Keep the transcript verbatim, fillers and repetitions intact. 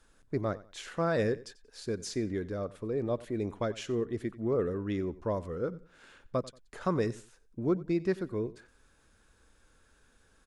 We might try it, said Celia doubtfully, not feeling quite sure if it were a real proverb, but cometh would be difficult.